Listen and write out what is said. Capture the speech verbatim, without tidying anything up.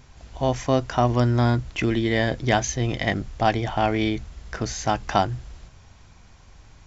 Orfeur Cavenagh Juliana Yasin and Bilahari Kausikan